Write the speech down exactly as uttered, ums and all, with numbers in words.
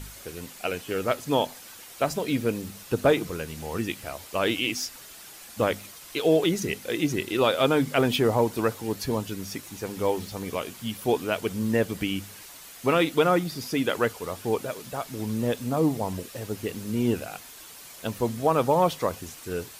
President Alan Shearer. That's not that's not even debatable anymore, is it, Cal? Like it's like, or is it? Is it like I know Alan Shearer holds the record, two hundred sixty-seven goals or something. Like you thought that that would never be. When I when I used to see that record, I thought that that will ne- no one will ever get near that. And for one of our strikers to